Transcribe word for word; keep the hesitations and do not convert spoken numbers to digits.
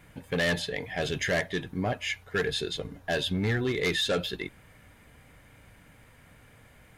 financing has attracted much criticism as merely a subsidy.